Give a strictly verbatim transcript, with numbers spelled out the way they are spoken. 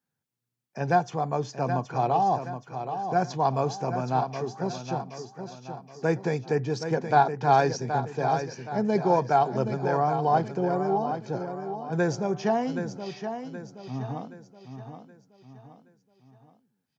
And that's why most of them are cut off. That's why most of them are not true Christians. They think they just get baptized and confess, and they go about living their own life the way they want to. And there's no change. There's no change. Uh-huh.